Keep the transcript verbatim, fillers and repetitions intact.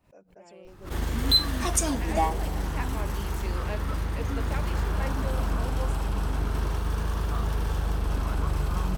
That, that's a really Right. good point. I tell you I that. feel like it's tap on me too. Uh, it's the foundations I feel almost